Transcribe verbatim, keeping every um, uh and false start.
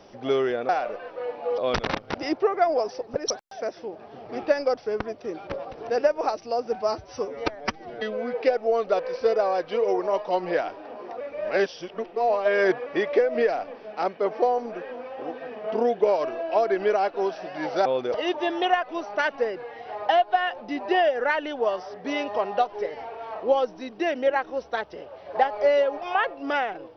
glory and honor. The program was very successful. We thank God for everything. The devil has lost the battle. The wicked ones that said our Jew will not come here. He came here and performed through God all the miracles designed. If the miracle started, ever the day rally was being conducted, was the day miracle started. That a madman